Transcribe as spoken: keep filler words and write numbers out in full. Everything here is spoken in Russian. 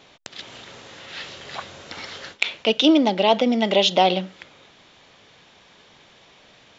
Какими наградами награждали?